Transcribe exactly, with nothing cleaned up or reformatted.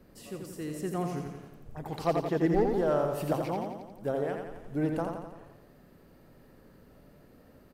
sur ces, ces enjeux. Un contrat, donc il y a des mots, il y a aussi de l'argent derrière, de l'État.